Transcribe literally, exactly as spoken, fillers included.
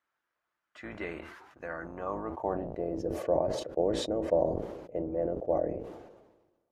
To date, there are no recorded days of frost or snowfall in Manokwari.